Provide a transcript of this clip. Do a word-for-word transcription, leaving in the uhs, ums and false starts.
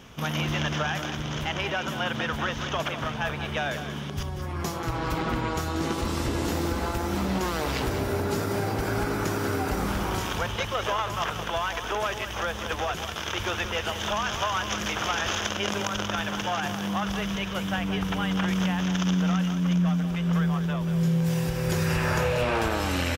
when he's in the track, and he doesn't let a bit of risk stop him from having a go. When Nicholas Ivanov is flying, it's always interesting to watch, because if there's a tight line from his lane, he's the one that's going to fly. I've seen Nicholas take his plane through cats that I didn't think I could fit through myself.